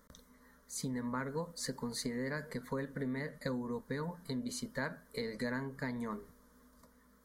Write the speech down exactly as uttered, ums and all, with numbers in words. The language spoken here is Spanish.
Sin embargo, se considera que fue el primer europeo en visitar el Gran Cañón.